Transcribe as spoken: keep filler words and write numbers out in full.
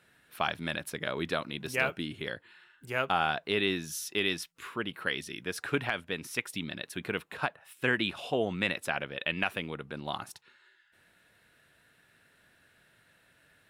five minutes ago. We don't need to still yep. be here. Yep. Uh, it is it is pretty crazy. This could have been sixty minutes. We could have cut thirty whole minutes out of it, and nothing would have been lost.